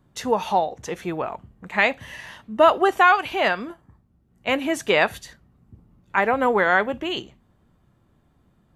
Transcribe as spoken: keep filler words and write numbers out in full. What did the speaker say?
to a halt, if you will. Okay? But without him and his gift, I don't know where I would be.